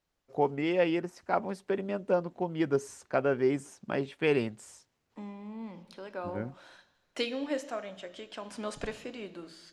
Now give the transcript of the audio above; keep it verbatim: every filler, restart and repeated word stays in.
comer, aí eles ficavam experimentando comidas cada vez mais diferentes. Hum, que legal. Entendeu? Tem um restaurante aqui que é um dos meus preferidos.